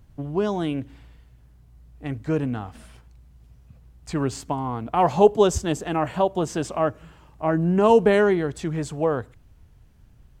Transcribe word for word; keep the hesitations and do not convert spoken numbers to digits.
willing and good enough to respond. Our hopelessness and our helplessness are, are no barrier to His work.